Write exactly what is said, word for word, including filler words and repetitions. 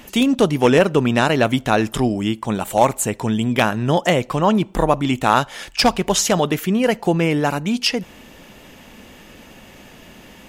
L'istinto di voler dominare la vita altrui, con la forza e con l'inganno, è con ogni probabilità ciò che possiamo definire come la radice